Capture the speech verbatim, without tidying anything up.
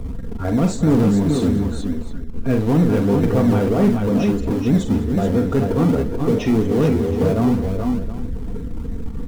I must know them more soon, as one of them will become my wife when she convinced me by her good conduct that she was worthy of that honor.